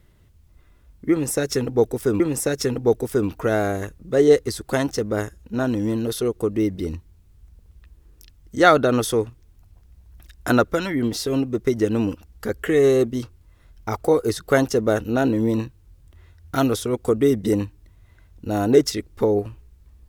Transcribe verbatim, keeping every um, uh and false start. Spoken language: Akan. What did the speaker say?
Wiem sache no bɔkɔ fam. Wiem sache no bɔkɔ fam kraa. Bɛyɛ esukwankyɛba na no nwin no so rekɔdɔ ebien. Yaw da no so. Anapa no wiem hyew no bepagya no mu kakraa bi akɔ esukwankyɛba na no nwin ano so rekɔdɔ ebien na n'ekyiri pɔw.